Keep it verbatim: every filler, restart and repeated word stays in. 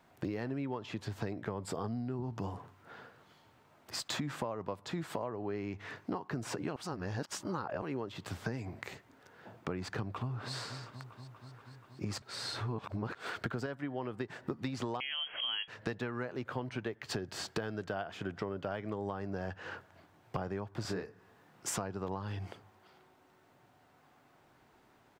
The enemy wants you to think God's unknowable. He's too far above, too far away, not concerned. It's not what he wants you to think. But he's come close. He's so much. Because every one of the, these lines, they're directly contradicted down the, di I should have drawn a diagonal line there, by the opposite side of the line.